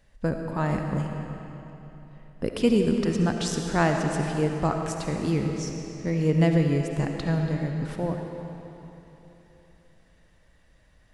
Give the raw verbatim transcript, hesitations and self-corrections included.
but quietly. But Kitty looked as much surprised as if he had boxed her ears, for he had never used that tone to her before.